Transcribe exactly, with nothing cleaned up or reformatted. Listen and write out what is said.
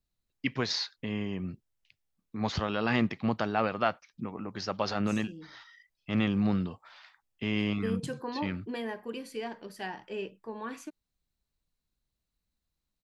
y pues eh, mostrarle a la gente como tal la verdad, lo, lo que está pasando en el, Sí. en el mundo. Eh, De hecho, sí, ¿cómo me da curiosidad? O sea, eh, ¿cómo hace